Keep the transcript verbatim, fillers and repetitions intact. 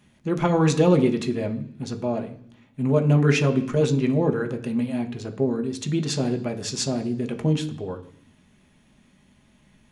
Their power is delegated to them as a body, and what number shall be present in order that they may act as a board is to be decided by the society that appoints the board.